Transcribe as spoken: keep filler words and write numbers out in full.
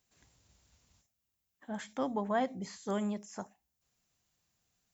а что бывает бессонница